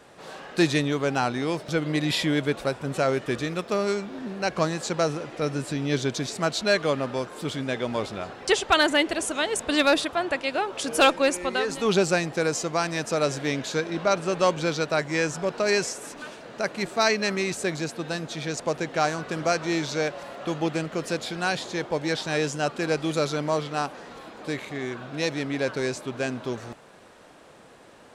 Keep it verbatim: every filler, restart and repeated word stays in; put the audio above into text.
tydzień juwenaliów, żeby mieli siły wytrwać ten cały tydzień, no to na koniec trzeba tradycyjnie życzyć smacznego, no bo cóż innego można. Cieszy Pana zainteresowanie? Spodziewał się Pan takiego? Czy co roku jest podobnie? Jest duże zainteresowanie, coraz większe i bardzo dobrze, że tak jest, bo to jest takie fajne miejsce, gdzie studenci się spotykają, tym bardziej, że tu w budynku C trzynaście powierzchnia jest na tyle duża, że można tych, nie wiem ile to jest studentów,